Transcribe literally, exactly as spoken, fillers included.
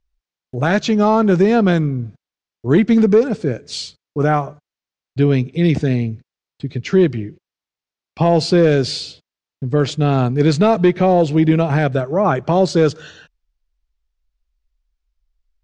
latching on to them and reaping the benefits without doing anything to contribute. Paul says in verse nine, it is not because we do not have that right. Paul says,